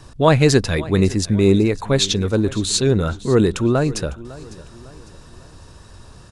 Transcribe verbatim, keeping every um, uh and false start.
Why hesitate when it is merely a question of a little sooner or a little later?